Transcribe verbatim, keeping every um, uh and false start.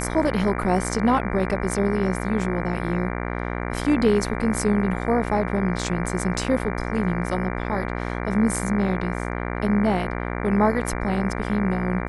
Soul at Hillcrest did not break up as early as usual that year. A few days were consumed in horrified remonstrances and tearful pleadings on the part of Missus Meredith and Ned when Margaret's plans became known,